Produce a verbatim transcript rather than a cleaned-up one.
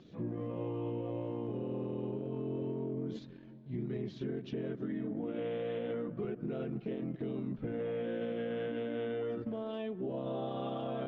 rose. You may search everywhere, but none can compare with my wife.